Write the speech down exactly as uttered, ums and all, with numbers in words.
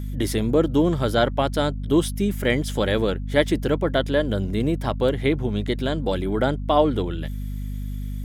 December दोन हजार पांचांत 'दोस्ती फ्रँड्स फॉरएव्हर' ह्या चित्रपटांतल्या नंदिनी थापर हे भुमिकेंतल्यान बॉलिवूडांत पावल दवरलें.